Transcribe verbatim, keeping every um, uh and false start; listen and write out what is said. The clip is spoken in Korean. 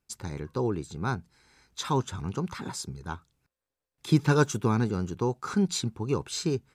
스타일을 떠올리지만 차오차오는 좀 달랐습니다. 기타가 주도하는 연주도 큰 진폭이 없이